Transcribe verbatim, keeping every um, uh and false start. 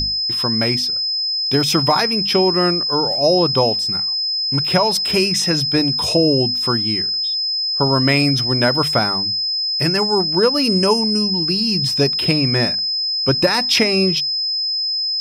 from Mesa. Their surviving children are all adults now. Mikkel's case has been cold for years. Her remains were never found, and there were really no new leads that came in. But that changed